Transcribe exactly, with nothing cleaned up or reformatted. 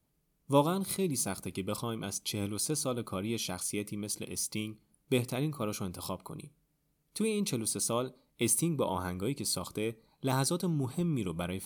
واقعا خیلی سخته که بخوایم از چهل و سه سال کاری شخصیتی مثل استینگ بهترین کاراشو انتخاب کنیم. توی این چهل و سه سال استینگ با آهنگایی که ساخته لحظات مهمی رو برای